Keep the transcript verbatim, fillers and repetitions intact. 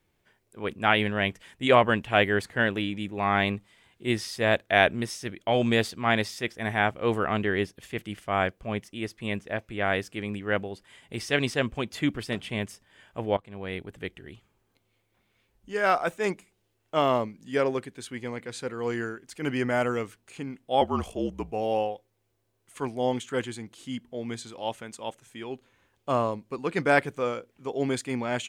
Wait, not even ranked. The Auburn Tigers. Currently, the line is set at Mississippi Ole Miss minus six and a half. Over under is fifty-five points. E S P N's F P I is giving the Rebels a seventy-seven point two percent chance of walking away with the victory. Yeah, I think um, you got to look at this weekend. Like I said earlier, it's going to be a matter of can Auburn hold the ball for long stretches and keep Ole Miss's offense off the field. Um, but looking back at the the Ole Miss game last